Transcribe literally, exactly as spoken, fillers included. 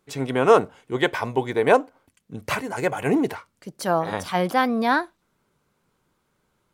챙기면은 이게 반복이 되면 탈이 나게 마련입니다. 그렇죠. 네. 잘 잤냐?